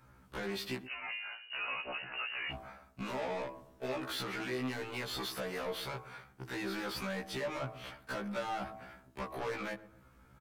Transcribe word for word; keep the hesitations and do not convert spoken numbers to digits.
провести, но он, к сожалению, не состоялся. Это известная тема, когда покойный